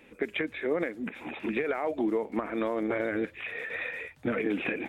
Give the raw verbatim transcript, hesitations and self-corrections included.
percezione, gliel'auguro, ma non... No,